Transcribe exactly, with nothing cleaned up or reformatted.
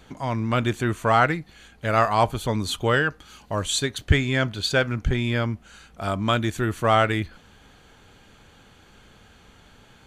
on Monday through Friday at our office on the square, or six p m to seven p m uh, Monday through Friday.